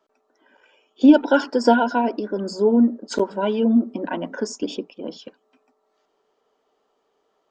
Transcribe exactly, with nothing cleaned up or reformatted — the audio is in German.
Hier brachte Sarah ihren Sohn zur Weihung in eine christliche Kirche.